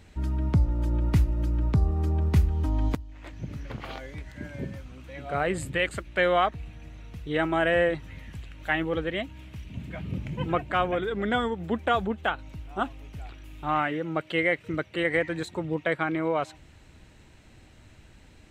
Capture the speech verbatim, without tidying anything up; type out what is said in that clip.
Guys देख सकते हो आप, ये हमारे कहीं बोल दे रही है मक्का बोल मुन्ना भुट्टा भुट्टा हाँ हाँ ये मक्के का मक्के का खेत है, जिसको भुट्टा खाने वो आ सकते।